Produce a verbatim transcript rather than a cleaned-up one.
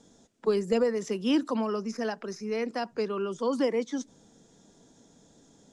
pues debe de seguir, como lo dice la presidenta, pero los dos derechos